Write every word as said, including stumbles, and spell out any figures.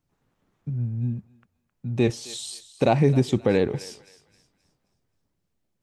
Mm, De s- trajes de superhéroes.